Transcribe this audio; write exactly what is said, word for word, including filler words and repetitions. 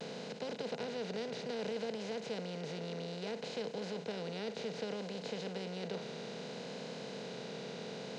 portów, a wewnętrzna rywalizacja między nimi. Jak się uzupełnia, czy co robicie, żeby nie do...